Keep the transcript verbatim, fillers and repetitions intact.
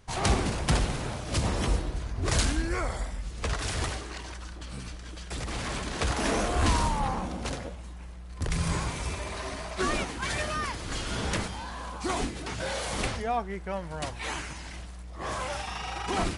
Where'd the Augie come from?